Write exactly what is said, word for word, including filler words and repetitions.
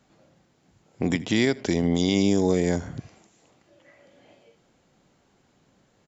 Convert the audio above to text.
где ты милая